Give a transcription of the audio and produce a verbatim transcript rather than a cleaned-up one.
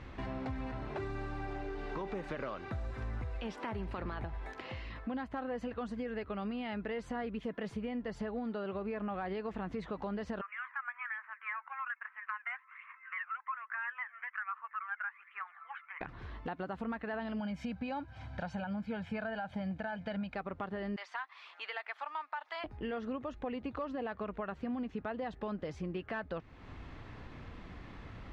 COPE Ferrol. Estar informado. Buenas tardes. El consejero de Economía, Empresa y vicepresidente segundo del Gobierno gallego, Francisco Conde, se reunió esta mañana en Santiago con los representantes del Grupo Local de Trabajo por una Transición Justa. La plataforma creada en el municipio tras el anuncio del cierre de la central térmica por parte de Endesa y de la que forman parte los grupos políticos de la Corporación Municipal de Aspontes, sindicatos.